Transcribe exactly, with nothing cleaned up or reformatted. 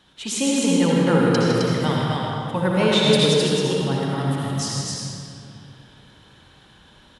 She seemed in no hurry to give the command, for her patience was equal by confidence.